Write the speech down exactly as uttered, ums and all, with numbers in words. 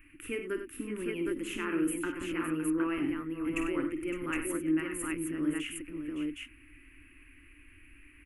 Kid looked keenly into the shadows up and down the arroyo and toward the dim lights of the Mexican village.